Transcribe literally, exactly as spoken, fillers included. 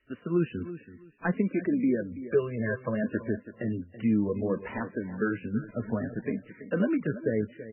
The solution. I think you can be a billionaire philanthropist and do a more passive version of philanthropy. And let me just say,